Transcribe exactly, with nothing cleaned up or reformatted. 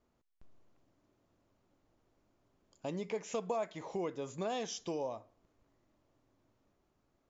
они как собаки ходят знаешь что